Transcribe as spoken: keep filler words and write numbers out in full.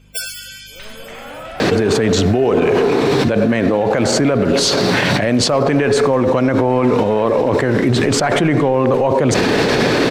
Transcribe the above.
They say it's bol, that means vocal syllables. In South India it's called konakol, or okay, it's, it's actually called vocal